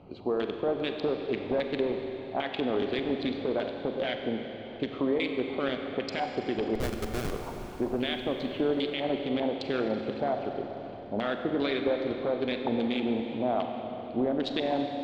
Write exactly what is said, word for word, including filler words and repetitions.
is where the President took executive action, or is able to took action to create the current catastrophe that we have in the river. It's a national security and a humanitarian catastrophe. And I articulated that to the President in the meeting now. We understand